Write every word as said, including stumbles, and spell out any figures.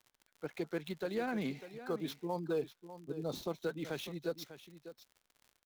perché per gli italiani corrisponde una sorta di facilitazione